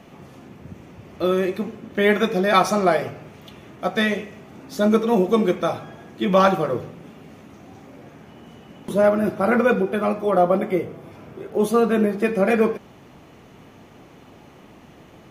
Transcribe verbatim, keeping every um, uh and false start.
एक पेड़ के थले आसन लाए अते संगत नूं हुक्म किया कि बाज फड़ो। साहब ने हरड़ के बूटे नाल घोड़ा बन के उस दे नीचे थड़े दे